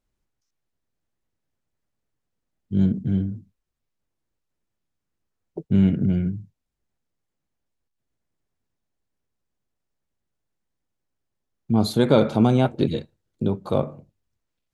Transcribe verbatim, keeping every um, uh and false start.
うんうん。うんうん。まあ、それからたまに会ってね、どっか